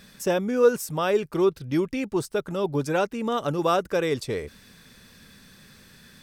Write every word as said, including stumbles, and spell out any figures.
Samuel smile કૃત duty પુસ્તકનો ગુજરાતીમાં અનુવાદ કરેલ છે.